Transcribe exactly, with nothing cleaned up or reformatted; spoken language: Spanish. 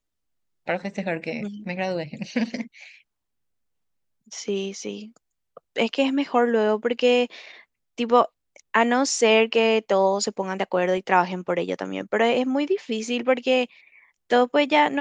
para festejar que Mm, me gradué. sí, sí. Es que es mejor luego porque, tipo, a no ser que todos se pongan de acuerdo y trabajen por ello también, pero es muy difícil porque todo pues ya